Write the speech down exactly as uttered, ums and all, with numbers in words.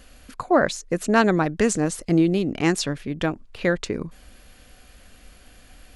Of course, it's none of my business, and you needn't answer if you don't care to.